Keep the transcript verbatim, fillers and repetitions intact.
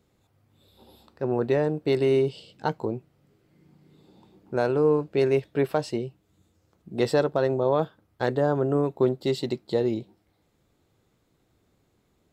Kemudian pilih akun, lalu pilih privasi, geser paling bawah ada menu kunci sidik jari.